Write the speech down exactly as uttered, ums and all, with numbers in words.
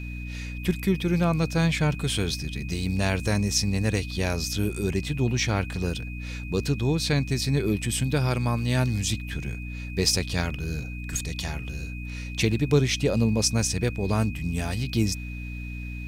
Türk kültürünü anlatan şarkı sözleri, deyimlerden esinlenerek yazdığı öğreti dolu şarkıları, Batı-Doğu sentezini ölçüsünde harmanlayan müzik türü, bestekarlığı, güftekarlığı, Çelebi Barış diye anılmasına sebep olan dünyayı gez